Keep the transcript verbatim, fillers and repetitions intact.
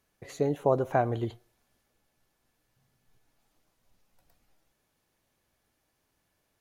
Exchange for the family.